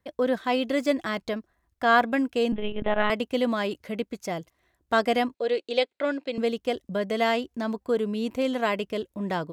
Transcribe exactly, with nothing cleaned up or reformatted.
ഒരു hydrogen atom carbon കേന്ദ്രീകൃത റാഡിക്കലുമായി ഘടിപ്പിച്ചാൽ പകരം ഒരു ഇലക്ട്രോൺ പിൻവലിക്കൽ ബദലായി നമുക്ക് ഒരു മീഥൈൽ റാഡിക്കൽ ഉണ്ടാകും.